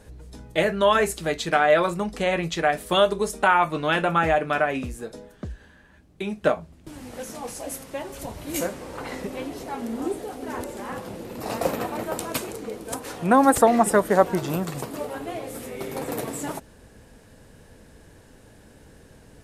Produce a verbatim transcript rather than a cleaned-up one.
É nós que vai tirar, elas não querem tirar. É fã do Gustavo, não é da Maiara e Maraísa. Então. Pessoal, só espera um pouquinho, é? Porque a gente tá muito atrasado. Mas dá pra atender, tá? Não, mas só uma selfie rapidinho.